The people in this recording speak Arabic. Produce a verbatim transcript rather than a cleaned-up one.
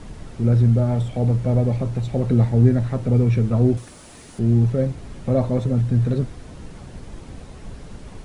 ولازم بقى اصحابك بقى بدأوا، حتى اصحابك اللي حوالينك حتى بدأوا يشجعوك وفاهم. فلا خلاص، ما انت أنت لازم